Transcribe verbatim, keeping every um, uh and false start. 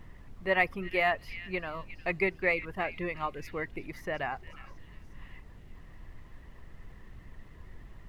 that I can get, you know, a good grade without doing all this work that you've set up.